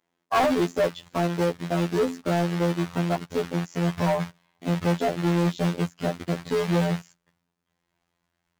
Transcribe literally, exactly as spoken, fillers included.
All research funded by this grant will be conducted in Singapore, and project duration is capped at two years.